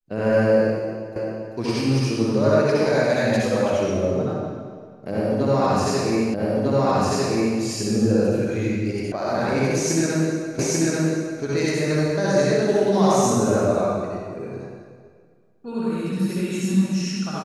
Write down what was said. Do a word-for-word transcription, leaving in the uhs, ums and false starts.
Ee, koşulmuş durumda ve çok erken yaşta başlıyor buna. Ee, bu da maalesef eğitim, e, bu da maalesef eğitim sisteminde de kötü bir etki var. Yani eğitim sisteminin, sisteminin kötü etkilemekten ziyade toplumu aslında biraz daha etkiliyor. Doğru, eğitim seviyesinin düşük